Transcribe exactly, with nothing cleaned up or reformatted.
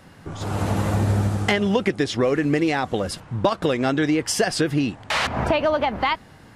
And look at this road in Minneapolis, buckling under the excessive heat. Take a look at that.